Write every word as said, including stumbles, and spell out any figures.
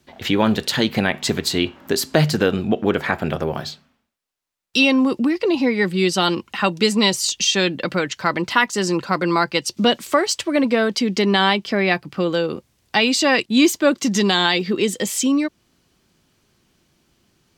if you undertake an activity that's better than what would have happened otherwise. Ian, we're going to hear your views on how business should approach carbon taxes and carbon markets. But first, we're going to go to Danai Kyriakopoulou. Aisha, you spoke to Danai, who is a senior